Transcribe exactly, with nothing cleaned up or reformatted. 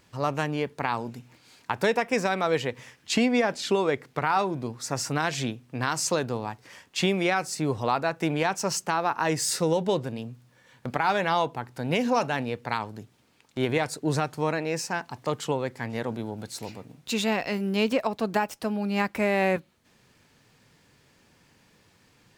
hľadanie pravdy. A to je také zaujímavé, že čím viac človek pravdu sa snaží nasledovať, čím viac ju hľadá, tým viac sa stáva aj slobodným. Práve naopak, to nehľadanie pravdy je viac uzatvorenie sa a to človeka nerobí vôbec slobodným. Čiže nejde o to dať tomu nejaké